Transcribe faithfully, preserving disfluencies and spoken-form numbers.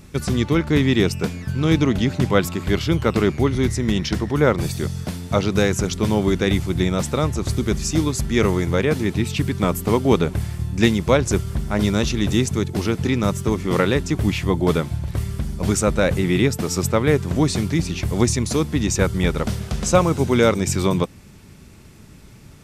не только Эвереста, но и других непальских вершин, которые пользуются меньшей популярностью. Ожидается, что новые тарифы для иностранцев вступят в силу с первого января две тысячи пятнадцатого года. Для непальцев они начали действовать уже тринадцатого февраля текущего года. Высота Эвереста составляет восемь тысяч восемьсот пятьдесят метров. Самый популярный сезон